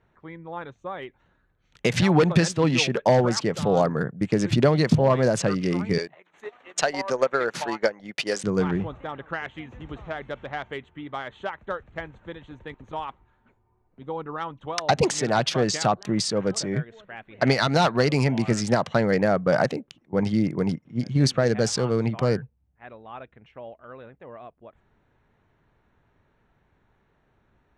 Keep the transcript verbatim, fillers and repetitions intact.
clean line of sight. If you win pistol, you should always get full armor, because if you don't get full armor, that's how you get good. That's how you deliver a free gun U P S delivery. One's down to Crashies. He was tagged up to half H P by a shock dart. Tens finishes things off. We go into round twelve. I think Sinatra is top three Sova too. I mean, I'm not rating him because he's not playing right now, but I think when he when he he, he was probably the best Sova when he played. Had a lot of control early. I think they were up what